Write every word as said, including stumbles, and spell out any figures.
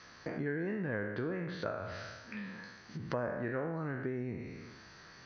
you're in there doing stuff, but you don't want to be